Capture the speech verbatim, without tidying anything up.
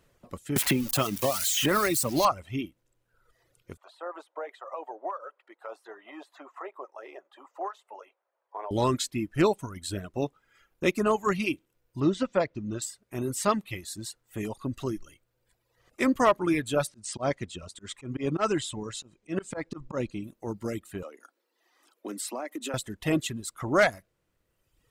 A fifteen-ton bus generates a lot of heat. If the service brakes are overworked because they're used too frequently and too forcefully, on a long steep hill, for example, they can overheat, lose effectiveness, and in some cases, fail completely. Improperly adjusted slack adjusters can be another source of ineffective braking or brake failure. When slack adjuster tension is correct,